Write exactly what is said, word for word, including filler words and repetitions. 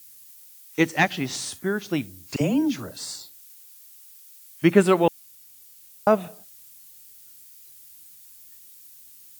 It's actually spiritually dangerous because it will have